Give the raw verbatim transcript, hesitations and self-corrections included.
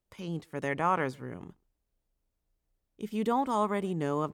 paint for their daughter's room. If you don't already know of